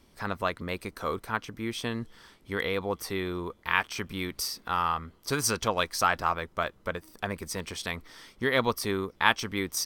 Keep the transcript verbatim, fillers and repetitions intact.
kind of like make a code contribution, you're able to attribute, um, so this is a total like side topic, but but it, I think it's interesting. You're able to attribute